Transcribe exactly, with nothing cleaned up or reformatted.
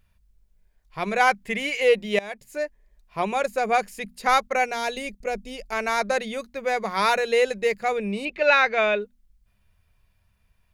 हमरा "three idiots" हमर सभक शिक्षा प्रणालीक प्रति अनादरयुक्त व्यवहार लेल देखब नीक लागल।